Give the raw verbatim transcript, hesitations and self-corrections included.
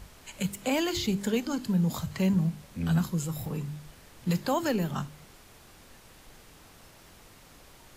את אלה שהטרידו את מנוחתנו, mm. אנחנו זוכרים. לטוב ולרע.